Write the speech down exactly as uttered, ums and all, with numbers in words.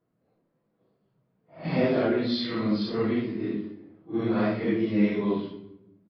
Had our instruments prohibited, we might have been able